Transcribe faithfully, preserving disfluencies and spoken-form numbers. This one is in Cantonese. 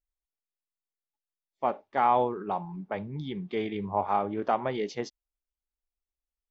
佛教林炳炎紀念學校要搭乜嘢車先